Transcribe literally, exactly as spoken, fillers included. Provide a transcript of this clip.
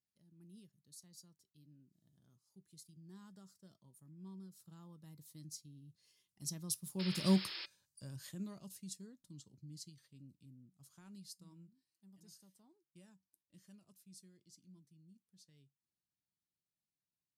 uh, manieren. Dus zij zat in uh, groepjes die nadachten over mannen, vrouwen bij Defensie. En zij was bijvoorbeeld ook uh, genderadviseur toen ze op missie ging in Afghanistan. En wat en is dat dan? Ja, een genderadviseur is iemand die niet per se